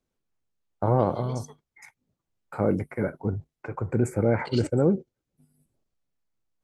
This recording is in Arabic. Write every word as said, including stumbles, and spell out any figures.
اه ولا اه. لسه؟ هقول لك، لا كنت كنت لسه رايح اولى ثانوي.